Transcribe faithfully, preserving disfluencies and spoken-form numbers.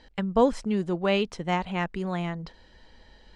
and both knew the way to that happy land.